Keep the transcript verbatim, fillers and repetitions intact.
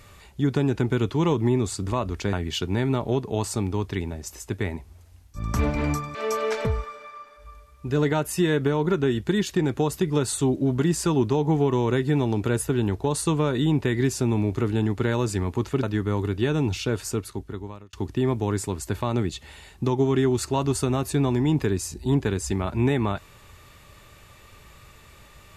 Jutarnja temperatura od minus dva do četiri, najviša dnevna od osam do trinaest stepeni. Delegacije Beograda i Prištine postigle su u Briselu dogovor o regionalnom predstavljanju Kosova i integrisanom upravljanju prelazima, potvrdio Radio Beograd jedan, šef srpskog pregovaračkog tima Borislav Stefanović. Dogovor je u skladu sa nacionalnim interes, interesima, nema